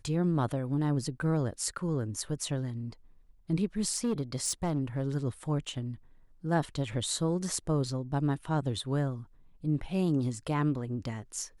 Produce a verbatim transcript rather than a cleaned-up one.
"Dear mother, when I was a girl at school in Switzerland," and he proceeded to spend her little fortune, left at her sole disposal by my father's will, in paying his gambling debts.